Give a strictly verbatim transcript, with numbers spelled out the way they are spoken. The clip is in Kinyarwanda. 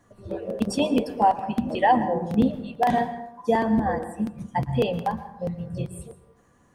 Ikindi twakwigiraho ni ibara ry'amazi atemba mu migezi